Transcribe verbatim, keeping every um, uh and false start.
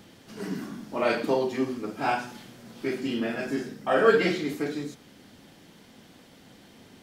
What I told you in the past fifteen minutes is our irrigation efficiency